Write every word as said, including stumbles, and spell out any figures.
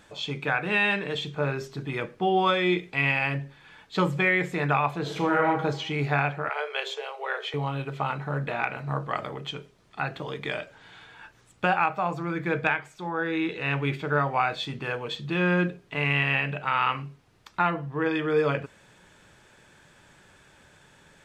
She got in and she posed to be a boy, and she was very standoffish toward everyone because she had her own mission where she wanted to find her dad and her brother, which I totally get. But I thought it was a really good backstory, and we figured out why she did what she did, and um, I really, really liked it.